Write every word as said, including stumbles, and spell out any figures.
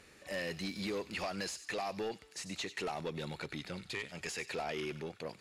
eh, di Io, Johannes Klabo, si dice Klabo, abbiamo capito, sì. Anche se Klaibo, però